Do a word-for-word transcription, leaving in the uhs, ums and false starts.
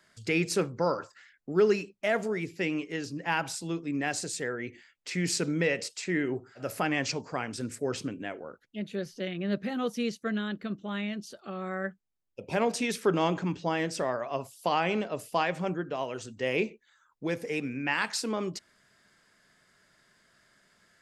dates of birth. Really, everything is absolutely necessary to submit to the Financial Crimes Enforcement Network. Interesting. And the penalties for noncompliance are? The penalties for noncompliance are a fine of five hundred dollars a day with a maximum